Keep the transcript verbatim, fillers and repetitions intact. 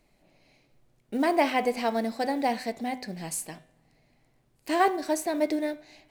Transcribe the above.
من در حد توان خودم در خدمتتون هستم. فقط میخواستم بدونم